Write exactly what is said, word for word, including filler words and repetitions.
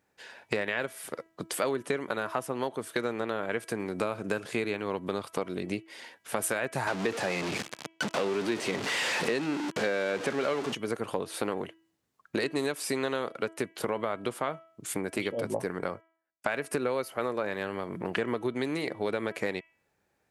يعني عارف كنت في اول ترم انا حصل موقف كده ان انا عرفت ان ده ده الخير يعني وربنا اختار لي دي، فساعتها حبيتها يعني او رضيت يعني. ان آه، الترم الاول ما كنتش بذاكر خالص في سنه اولى، لقيتني نفسي ان انا رتبت رابع الدفعه في ما النتيجه شاء بتاعت الله. الترم الاول، فعرفت اللي هو سبحان الله يعني انا من غير مجهود مني هو ده مكاني.